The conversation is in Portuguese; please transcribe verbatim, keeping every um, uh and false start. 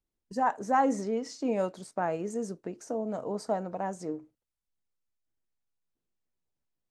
Já, já existe em outros países o Pix ou, não- ou só é no Brasil?